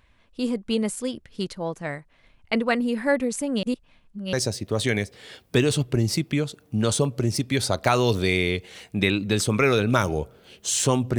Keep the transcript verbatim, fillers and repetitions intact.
He had been asleep, he told her, and when he heard her singing, he... esas situaciones, pero esos principios no son principios sacados de, del, del sombrero del mago, son